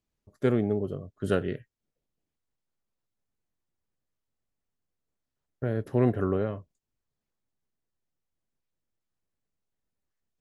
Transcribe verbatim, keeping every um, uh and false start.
그대로 있는 거잖아, 그 자리에. 그래, 돌은 별로야.